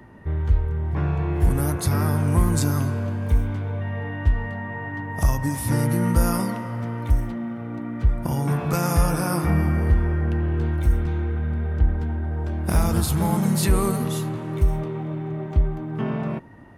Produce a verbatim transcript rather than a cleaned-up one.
When our time runs out, I'll be thinking about, all about how, how this moment's yours.